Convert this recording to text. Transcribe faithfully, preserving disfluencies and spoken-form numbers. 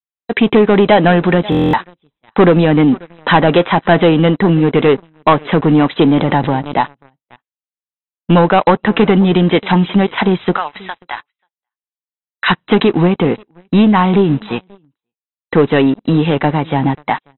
비틀거리다 널브러진다. 보로미오는 바닥에 자빠져 있는 동료들을 어처구니 없이 내려다보았다. 뭐가 어떻게 된 일인지 정신을 차릴 수가 없었다. 갑자기 왜들 이 난리인지 도저히 이해가 가지 않았다.